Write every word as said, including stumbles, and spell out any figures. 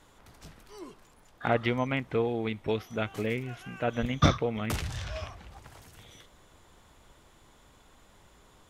A Dilma aumentou o imposto da Clay, não tá dando nem pra pôr mais.